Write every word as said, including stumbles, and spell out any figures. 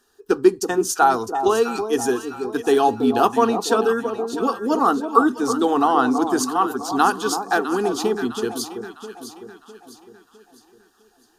the Big Ten style of play? Is it that they all beat up on each other? What, what on earth is going on with this conference? Not just at winning championships.